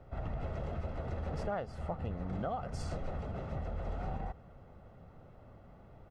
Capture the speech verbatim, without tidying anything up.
This guy is fucking nuts.